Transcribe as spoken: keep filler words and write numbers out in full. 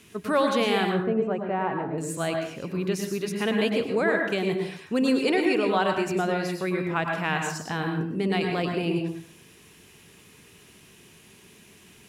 for Pearl Jam or things like that. And it was like, we just we just kind of make it work. And when you interviewed a lot of these mothers for your podcast, um, Midnight Lightning,